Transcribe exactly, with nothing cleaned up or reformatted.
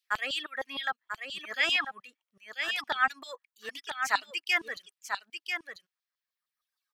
അറയിലുടനീളം അറയിൽ നിറയെ മുടി നിറയെ കാണുമ്പോ എനിക്ക് ഛർദിക്കാൻ വരും ഛർദിക്കാൻ വരും